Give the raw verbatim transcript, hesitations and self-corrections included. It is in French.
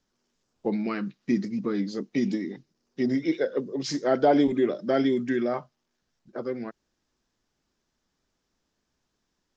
Comme moi, Pedri, par exemple. Pedri. Pedri, euh, d'aller au-delà. D'aller au-delà. Attends-moi.